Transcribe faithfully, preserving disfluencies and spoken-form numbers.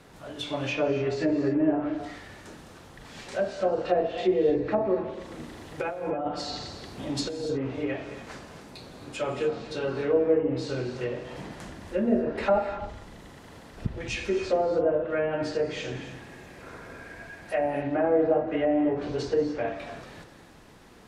I just want to show you the assembly now. That's not attached here. There's a couple of barrel mounts inserted in here, which I've just, uh, they're already inserted there. Then there's a cup which fits over that round section and marries up the angle to the seat back.